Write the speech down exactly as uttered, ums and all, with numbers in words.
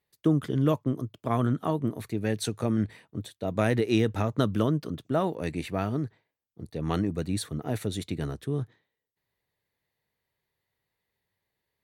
dunklen Locken und braunen Augen auf die Welt zu kommen, und da beide Ehepartner blond und blauäugig waren und der Mann überdies von eifersüchtiger Natur,